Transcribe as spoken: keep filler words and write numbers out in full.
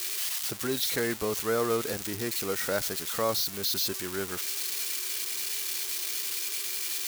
The bridge carried both railroad and vehicular traffic across the Mississippi River.